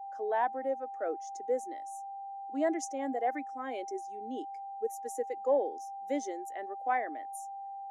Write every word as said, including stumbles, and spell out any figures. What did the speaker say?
collaborative approach to business. We understand that every client is unique, with specific goals, visions, and requirements.